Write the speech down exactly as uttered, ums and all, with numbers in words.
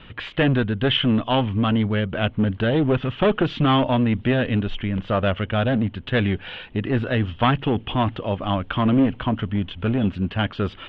extended edition of MoneyWeb at midday, with a focus now on the beer industry in South Africa. I don't need to tell you, it is a vital part of our economy. It contributes billions in taxes